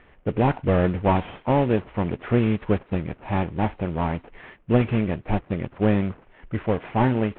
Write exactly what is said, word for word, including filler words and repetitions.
The blackbird watched all this from the tree, twisting its head left and right, blinking and testing its wings, before finally